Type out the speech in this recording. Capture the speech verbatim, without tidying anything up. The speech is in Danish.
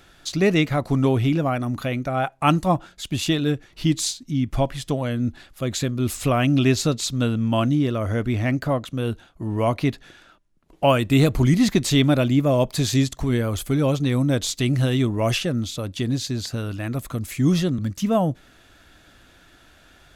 slet ikke har kunnet nå hele vejen omkring. Der er andre specielle hits i pophistorien, for eksempel Flying Lizards med Money, eller Herbie Hancocks med Rocket. Og i det her politiske tema, der lige var op til sidst, kunne jeg jo selvfølgelig også nævne, at Sting havde jo Russians, og Genesis havde Land of Confusion, men de var jo